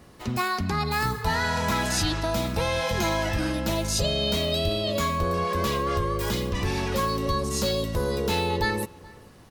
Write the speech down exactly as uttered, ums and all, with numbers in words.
だから私とても嬉しいよ。よろしくね。